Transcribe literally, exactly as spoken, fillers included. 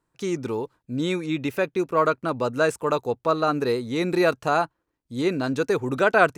ಬಾಕಿ ಇದ್ರೂ ನೀವ್ ಈ ಡಿಫೆಕ್ಟಿವ್ ಪ್ರಾಡಕ್ಟ್ನ ಬದ್ಲಾಯ್ಸ್ಕೊಡಕ್ ಒಪ್ಪಲ್ಲ ಅಂದ್ರೆ ಏನ್ರೀ ಅರ್ಥ?! ಏನ್ ನನ್ಜೊತೆ ಹುಡ್ಗಾಟ ಆಡ್ತಿದೀರ?!